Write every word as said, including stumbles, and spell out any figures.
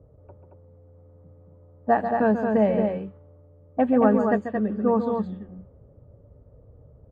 That first day, everyone slept from exhaustion.